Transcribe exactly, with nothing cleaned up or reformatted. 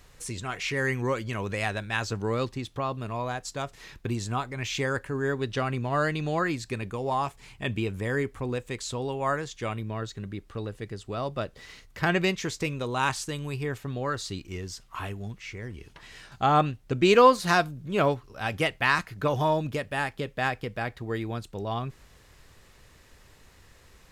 He's not sharing, you know, they had that massive royalties problem and all that stuff, but he's not going to share a career with Johnny Marr anymore. He's going to go off and be a very prolific solo artist. Johnny Marr is going to be prolific as well, but kind of interesting. The last thing we hear from Morrissey is, I won't share you. Um, the Beatles have, you know, uh, get back, go home, get back, get back, get back to where you once belonged.